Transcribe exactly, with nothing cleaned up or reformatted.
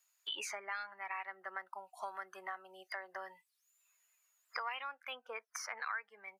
Iisa lang ang nararamdaman kong common denominator doon. Though I don't think it's an argument.